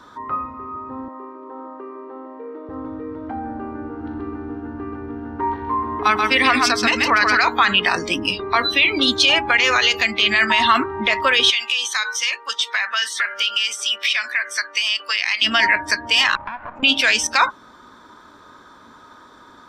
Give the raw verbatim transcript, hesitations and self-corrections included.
और फिर हम सब में थोड़ा थोड़ा पानी डाल देंगे। और फिर नीचे बड़े वाले कंटेनर में हम डेकोरेशन के हिसाब से कुछ पेबल्स रख देंगे, सीप शंख रख सकते हैं, कोई एनिमल रख सकते हैं, आप अपनी चॉइस का।